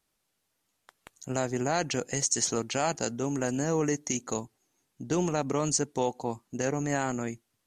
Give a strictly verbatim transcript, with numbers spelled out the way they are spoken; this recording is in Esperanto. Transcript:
La vilaĝo estis loĝata dum la neolitiko, dum la bronzepoko de romianoj.